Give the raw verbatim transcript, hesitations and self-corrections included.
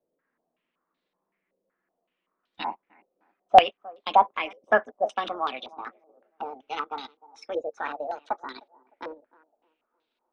Alright. So you, I got, I soaked the sponge in water just now. And then I'm going to squeeze it so I have the little tips on it. And